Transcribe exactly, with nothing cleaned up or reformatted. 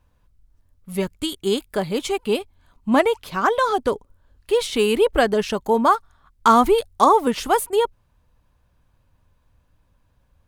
વ્યક્તિ એક કહે છે કે, મને ખ્યાલ નહોતો કે શેરી પ્રદર્શકોમાં આવી અવિશ્વસનીય